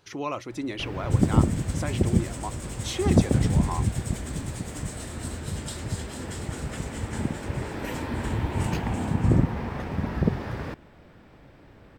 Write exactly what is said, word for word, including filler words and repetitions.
说了，说今年是我爱我家三十周年嘛，确切的说哈，